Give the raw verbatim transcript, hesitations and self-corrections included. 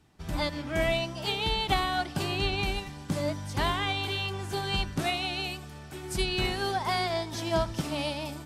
And bring it out here, the tidings we bring to you and your king.